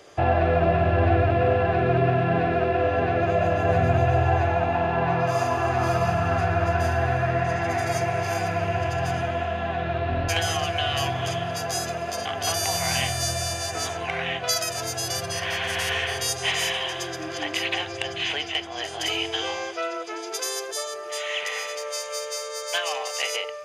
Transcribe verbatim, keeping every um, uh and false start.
Lately, you know. No, it,